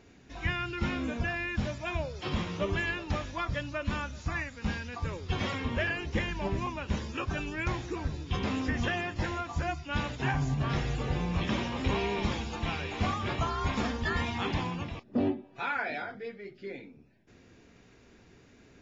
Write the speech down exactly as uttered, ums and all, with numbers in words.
Yonder in the days of old, the man was working but not saving any dough. Then came a woman looking real cool. She said to herself, now that's not cool. Hi, I'm B B King.